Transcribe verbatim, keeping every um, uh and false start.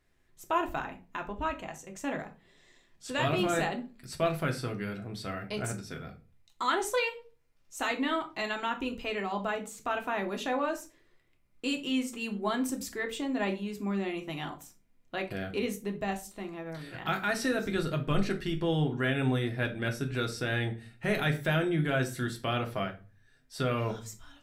Spotify, Apple Podcasts, et cetera. So that Spotify, being said... Spotify's so good. I'm sorry. I had to say that. Honestly, side note, and I'm not being paid at all by Spotify. I wish I was. It is the one subscription that I use more than anything else. Like, yeah. It is the best thing I've ever done. I, I say that because a bunch of people randomly had messaged us saying, hey, I found you guys through Spotify. So, I love Spotify.